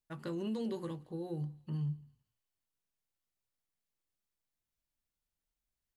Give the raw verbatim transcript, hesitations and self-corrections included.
약간 운동도 그렇고, 음.